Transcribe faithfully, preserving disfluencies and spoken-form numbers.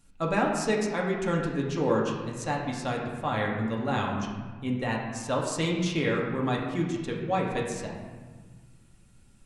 About six, I returned to the George and sat beside the fire in the lounge in that self-same chair where my fugitive wife had sat.